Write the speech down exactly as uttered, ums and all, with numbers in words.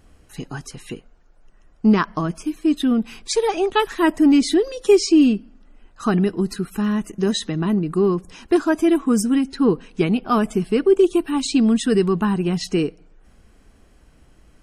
عاطفه: نه عاطفه جون، چرا اینقدر خط و نشون میکشی؟ خانم عطوفت داشت به من میگفت به خاطر حضور تو، یعنی عاطفه بودی که پشیمون شده و برگشته.